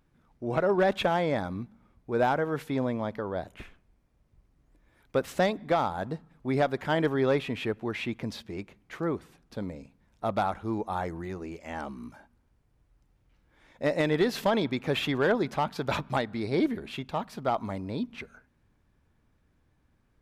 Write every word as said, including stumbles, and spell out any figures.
What a wretch I am, without ever feeling like a wretch. But thank God we have the kind of relationship where she can speak truth to me about who I really am. And, and it is funny because she rarely talks about my behavior. She talks about my nature.